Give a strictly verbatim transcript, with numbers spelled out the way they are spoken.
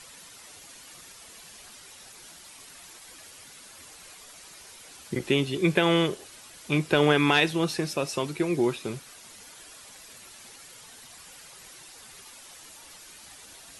Entendi. Então, então é mais uma sensação do que um gosto, né?